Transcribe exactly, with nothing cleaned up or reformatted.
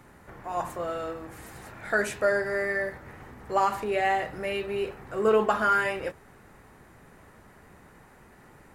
off of Hirschberger, Lafayette, maybe a little behind.